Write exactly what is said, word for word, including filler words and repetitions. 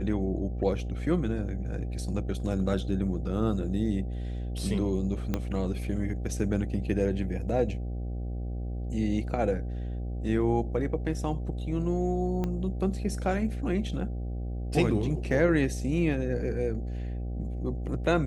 ali o, o plot do filme, né? A questão da personalidade dele mudando ali, do, do, no final do filme percebendo quem que ele era de verdade. E, cara, eu parei pra pensar um pouquinho no, no tanto que esse cara é influente, né? Porra, Jim Carrey, assim, é, é, é, pra